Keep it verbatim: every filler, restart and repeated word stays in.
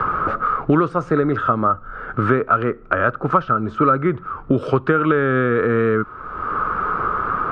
הוא לא שש אלי מלחמה, והרי היה תקופה שניסו להגיד, הוא חותר ל...